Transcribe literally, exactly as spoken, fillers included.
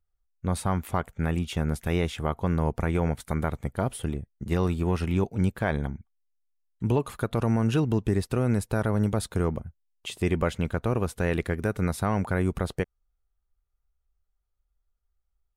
Но сам факт наличия настоящего оконного проема в стандартной капсуле делал его жилье уникальным. Блок, в котором он жил, был перестроен из старого небоскреба, четыре башни которого стояли когда-то на самом краю проспекта.